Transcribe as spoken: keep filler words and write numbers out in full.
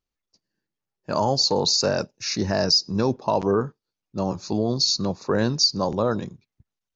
He also said she has no power, no influence, no friends, no learning.